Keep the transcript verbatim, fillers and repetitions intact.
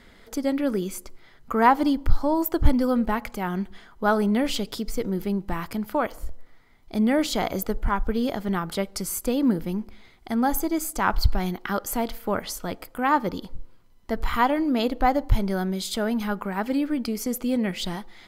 and released, gravity pulls the pendulum back down while inertia keeps it moving back and forth. Inertia is the property of an object to stay moving unless it is stopped by an outside force like gravity. The pattern made by the pendulum is showing how gravity reduces the inertia